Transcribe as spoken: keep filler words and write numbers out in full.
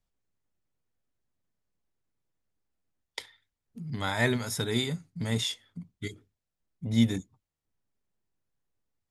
معالم أثرية، ماشي. جديدة دي.